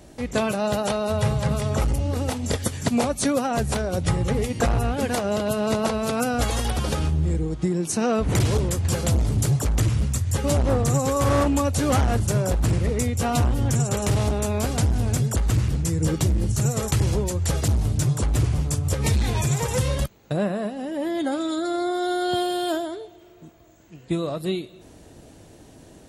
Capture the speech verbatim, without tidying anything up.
टाढा म छु आज धेरै टाढा मेरो दिल छ पोखरा म छु आज धेरै टाढा मेरो दिल छ पोखरा त्यो अझै